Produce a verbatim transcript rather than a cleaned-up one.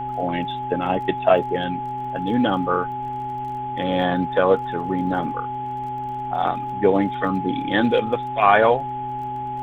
points, then I could type in a new number and tell it to renumber. Um, going from the end of the file